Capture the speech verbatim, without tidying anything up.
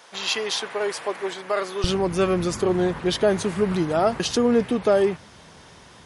Dzisiejszy projekt spotkał się z bardzo dużym odzewem ze strony mieszkańców Lublina. Szczególnie tutaj